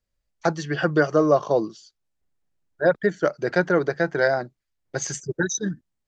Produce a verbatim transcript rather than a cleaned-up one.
محدش بيحب يحضر لها خالص. هي بتفرق دكاترة ودكاترة يعني. بس السكاشن